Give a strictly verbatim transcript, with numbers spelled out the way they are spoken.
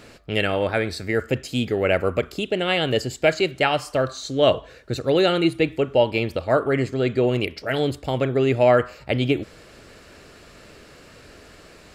you know, having severe fatigue or whatever. But keep an eye on this, especially if Dallas starts slow. Because early on in these big football games, the heart rate is really going, the adrenaline's pumping really hard, and you get